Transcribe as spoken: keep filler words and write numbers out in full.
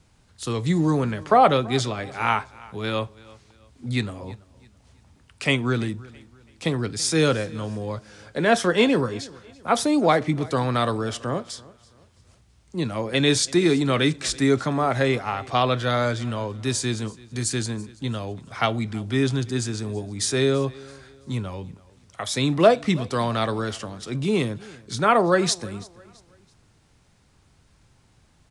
So if you ruin their product, it's like, ah, well, you know, can't really, can't really sell that no more. And that's for any race. I've seen white people thrown out of restaurants, you know, and it's still, you know, they still come out, hey, I apologize, you know, this isn't, this isn't, you know, how we do business. This isn't what we sell. You know, I've seen black people thrown out of restaurants. Again, it's not a race thing.